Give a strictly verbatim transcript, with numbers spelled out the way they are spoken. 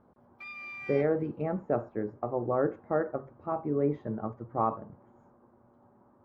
They are the ancestors of a large part of the population of the province.